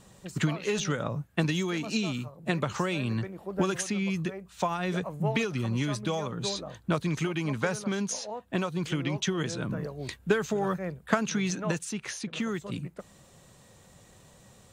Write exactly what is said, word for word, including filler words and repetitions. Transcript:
between Israel and the U A E and Bahrain will exceed five billion U S dollars, not including investments and not including tourism. Therefore, countries that seek security